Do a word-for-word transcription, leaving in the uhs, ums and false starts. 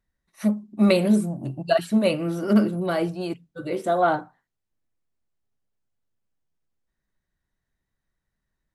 Menos, gasto menos, mais dinheiro pra gastar lá.